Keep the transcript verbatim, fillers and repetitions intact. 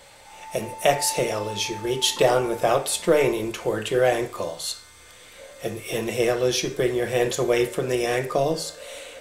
And exhale as you reach down without straining toward your ankles. And inhale as you bring your hands away from the ankles.